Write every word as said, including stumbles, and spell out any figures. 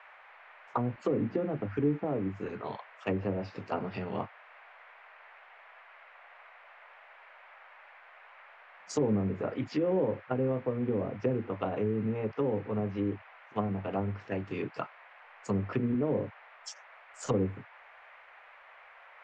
あ、そう、一応なんかフルサービスの会社らしくて、あの辺は。そうなんですよ。一応、あれはこの要は ジャル とか エーエヌエー と同じ、まあなんかランク帯というか、その国のそうです。